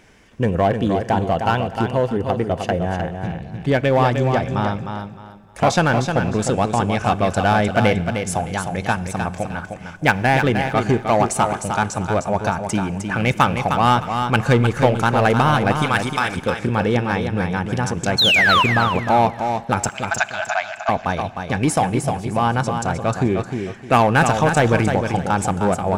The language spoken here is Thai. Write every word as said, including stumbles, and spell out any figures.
หนึ่งร้อยปีการก่อตั้ง People's Republic of China เรียกได้ว่ายิ่งใหญ่มากเพราะฉะนั้นผมรู้สึกว่าตอนนี้ครับเราจะได้ประเด็นสองอย่างด้วยกันสำหรับผมนะอย่างแรกเลยเนี่ยก็คือประวัติศาสตร์ของการสำรวจอวกาศจีนทั้งในฝั่งของว่ามันเคยมีโครงการอะไรบ้างและที่มาที่ไปเกิดขึ้นมาได้ยังไงหน่วยงานที่น่าสนใจเกิดอะไรขึ้นบ้างแล้วก็หลังจากหลังจากเกิดอะไรต่อไปอย่างที่สองที่สองที่ว่าน่าสนใจก็คือเราน่าจะเข้าใจบริบทของการสำรวจอว